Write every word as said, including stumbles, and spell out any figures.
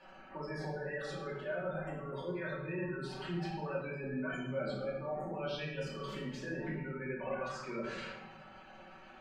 poser son derrière sur le cadre et de regarder le sprint pour la deuxième image. Donc voilà, je vais maintenant encourager Jasper Phoenixen et puis de lever les bras parce que